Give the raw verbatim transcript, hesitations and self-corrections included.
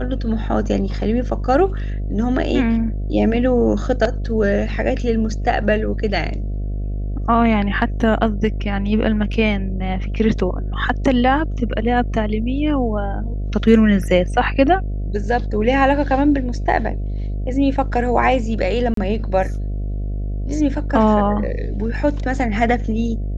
له طموحات، يعني يخليهم يفكروا ان هما ايه امم يعملوا خطط وحاجات للمستقبل وكده يعني. اه يعني حتى قصدك يعني يبقى المكان فكرته انه حتى اللعب تبقى لعب تعليمية وتطوير من الذات، صح كده؟ بالظبط، وليها علاقة كمان بالمستقبل. لازم يفكر هو عايز يبقى ايه لما يكبر، لازم يفكر في اه ويحط مثلا هدف ليه